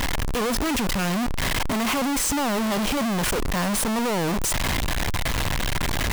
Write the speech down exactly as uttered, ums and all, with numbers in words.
It was winter time, and a heavy snow had hidden the footpaths and the roads.